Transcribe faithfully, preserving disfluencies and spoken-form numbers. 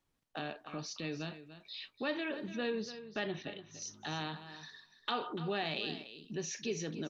uh, crossed over. Whether those benefits uh, outweigh the schism that